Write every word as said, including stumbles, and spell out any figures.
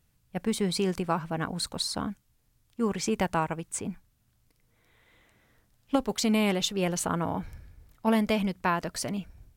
ja pysyi silti vahvana uskossaan. Juuri sitä tarvitsin. Lopuksi Neeles vielä sanoo, olen tehnyt päätökseni.